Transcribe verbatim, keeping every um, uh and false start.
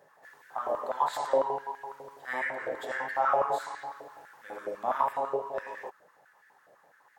our gospel and the Gentiles may marvel at it.